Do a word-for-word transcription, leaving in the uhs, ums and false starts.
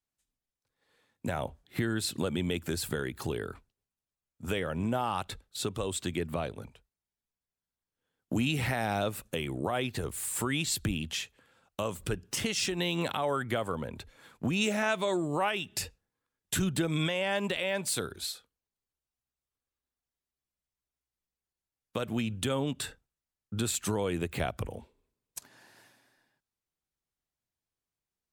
Now, here's, let me make this very clear. They are not supposed to get violent. We have a right of free speech, of petitioning our government. We have a right to demand answers. But we don't destroy the Capitol.